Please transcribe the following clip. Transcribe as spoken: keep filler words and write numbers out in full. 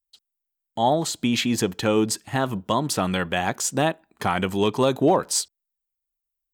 All species of toads have bumps on their backs that kind of look like warts.